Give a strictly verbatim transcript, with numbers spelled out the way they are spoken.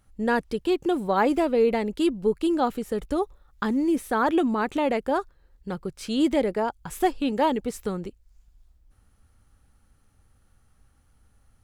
నా టికెట్ను వాయిదా వేయడానికి బుకింగ్ ఆఫీసర్తో అన్నిసార్లు మాట్లాడాక నాకు చీదరగా, అసహ్యంగా అనిపిస్తోంది.